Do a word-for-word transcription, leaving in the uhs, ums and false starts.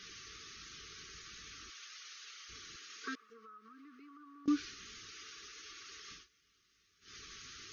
Как дела, мой любимый муж?